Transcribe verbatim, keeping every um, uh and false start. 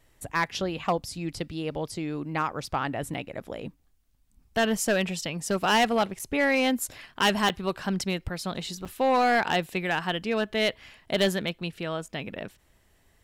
actually helps you to be able to not respond as negatively. That is so interesting. So if I have a lot of experience, I've had people come to me with personal issues before, I've figured out how to deal with it, it doesn't make me feel as negative.